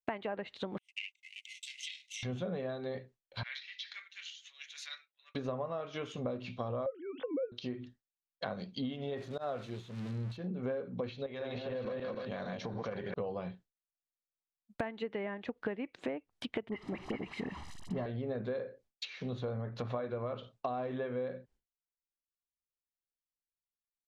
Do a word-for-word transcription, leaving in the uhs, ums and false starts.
bence araştırılması. Düşünsene yani her şey çıkabilir. Sonuçta sen buna bir zaman harcıyorsun, belki para harcıyorsun, belki yani iyi niyetine harcıyorsun bunun için ve başına gelen şeye bak yani çok garip bir olay. Bence de yani çok garip ve dikkat etmek gerekiyor. Yani yine de şunu söylemekte fayda var. Aile ve